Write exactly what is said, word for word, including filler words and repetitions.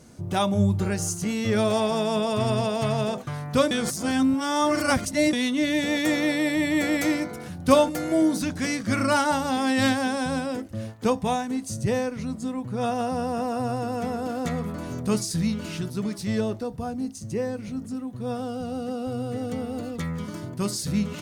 да мудрости ее, то сыном рак не винит, то музыка играет, то память держит за рукав, то свищет забытье, то память держит за рукав, то свищет